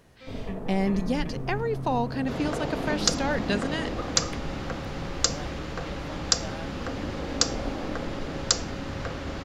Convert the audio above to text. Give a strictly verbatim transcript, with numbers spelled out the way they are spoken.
And yet, every fall kind of feels like a fresh start, doesn't it?